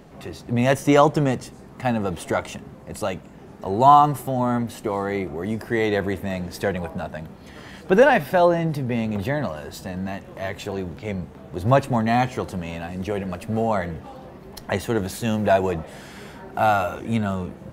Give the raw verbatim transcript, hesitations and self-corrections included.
Just, I mean, that's the ultimate kind of obstruction. It's like a long form story where you create everything starting with nothing. But then I fell into being a journalist, and that actually came, was much more natural to me, and I enjoyed it much more. And I sort of assumed I would, uh, you know,